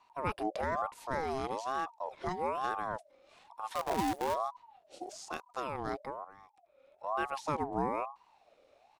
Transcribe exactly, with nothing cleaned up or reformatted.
and I can turn and fly at his head over on earth. For the evil, he sat there like a rat, never said a word.